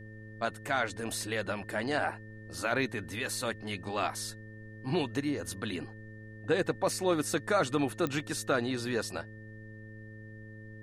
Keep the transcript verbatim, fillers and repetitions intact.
Под каждым следом коня зарыты две сотни глаз. Мудрец, блин. Да эта пословица каждому в Таджикистане известна.